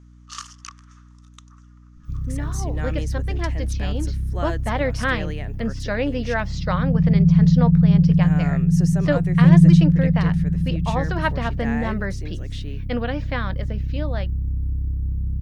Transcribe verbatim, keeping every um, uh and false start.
No, like if something has to change, what better time than starting the year off strong with an intentional plan to get um, there? So, some so other as we think through that, we also have to have the numbers piece. Like she... And what I found is I feel like